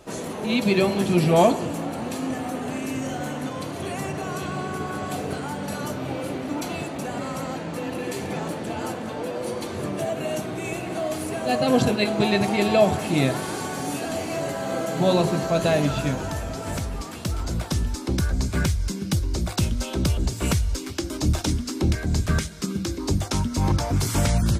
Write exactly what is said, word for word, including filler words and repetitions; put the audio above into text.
E viramos o jogo. Для того, чтобы были такие легкие волосы спадающие.